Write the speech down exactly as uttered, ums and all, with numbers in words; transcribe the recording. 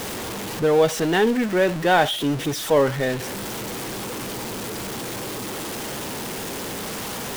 There was an angry red gash in his forehead.